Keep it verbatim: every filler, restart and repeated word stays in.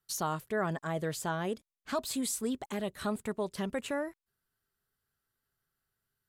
Softer on either side helps you sleep at a comfortable temperature.